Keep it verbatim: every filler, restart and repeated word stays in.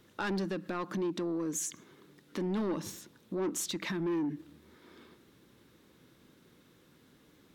under the balcony doors. The north wants to come in.